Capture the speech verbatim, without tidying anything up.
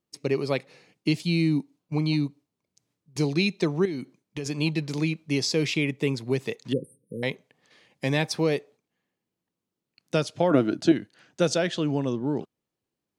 but it was like, if you, when you delete the root, does it need to delete the associated things with it? Yes. Right. And that's what. That's part of it too. That's actually one of the rules.